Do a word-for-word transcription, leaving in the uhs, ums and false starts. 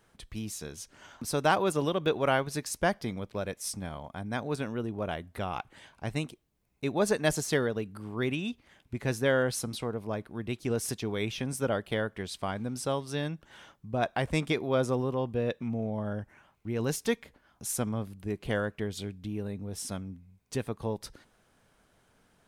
to pieces. So that was a little bit what I was expecting with Let It Snow, and that wasn't really what I got. I think it wasn't necessarily gritty because there are some sort of like ridiculous situations that our characters find themselves in, but I think it was a little bit more realistic. Some of the characters are dealing with some difficult